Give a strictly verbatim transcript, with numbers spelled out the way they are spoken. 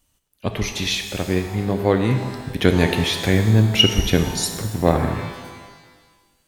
Otóż dziś prawie mimo woli, widziony jakimś tajemnym przeczuciem, spróbowałem.